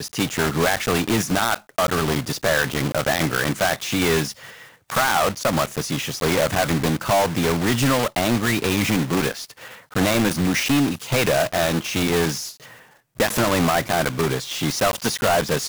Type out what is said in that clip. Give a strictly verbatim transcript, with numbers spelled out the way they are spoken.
teacher who actually is not utterly disparaging of anger. In fact, she is proud, somewhat facetiously, of having been called the original angry Asian Buddhist. Her name is Mushin Ikeda, and she is definitely my kind of Buddhist. She self-describes as